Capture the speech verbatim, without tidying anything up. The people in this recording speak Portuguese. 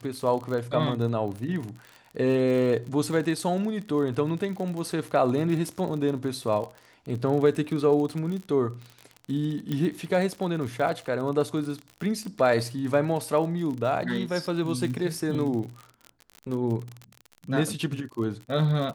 pessoal que vai ficar hum. mandando ao vivo, é, você vai ter só um monitor, então não tem como você ficar lendo e respondendo o pessoal. Então vai ter que usar o outro monitor. E, e ficar respondendo o chat, cara, é uma das coisas principais, que vai mostrar humildade é e vai fazer você crescer no, no, nesse tipo de coisa. Uhum.